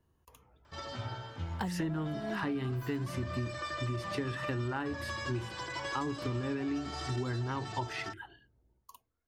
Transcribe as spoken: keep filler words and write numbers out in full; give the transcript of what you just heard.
Xenon high-intensity discharge headlights with auto-leveling were now optional.